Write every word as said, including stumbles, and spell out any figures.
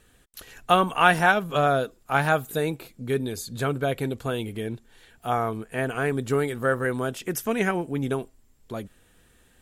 Um, I have, uh, I have, thank goodness, jumped back into playing again, um, and I am enjoying it very, very much. It's funny how when you don't like